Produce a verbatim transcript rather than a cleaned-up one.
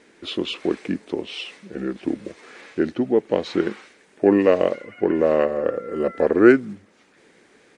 esos huequitos en el tubo. El tubo pase por la, por la, la pared